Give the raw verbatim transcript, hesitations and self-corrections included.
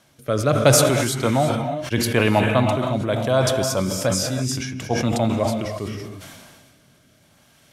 phase-là parce que justement, j'expérimente plein de trucs en Black Hat, que ça me fascine, que je suis trop content de voir ce que je peux